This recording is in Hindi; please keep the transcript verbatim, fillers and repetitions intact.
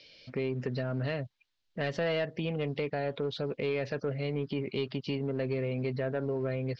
पे इंतजाम है। ऐसा है यार, तीन घंटे का है तो सब ए, ऐसा तो है नहीं कि एक ही चीज में लगे रहेंगे, ज्यादा लोग आएंगे।